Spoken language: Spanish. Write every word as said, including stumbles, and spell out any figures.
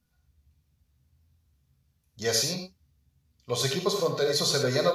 Y así, los equipos fronterizos se veían